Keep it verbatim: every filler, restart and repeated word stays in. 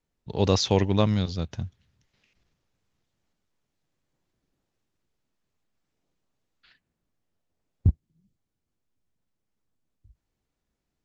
O da sorgulanmıyor zaten.